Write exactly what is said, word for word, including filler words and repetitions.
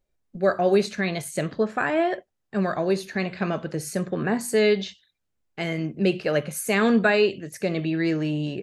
we're always trying to simplify it, and we're always trying to come up with a simple message and make it like a sound bite that's going to be really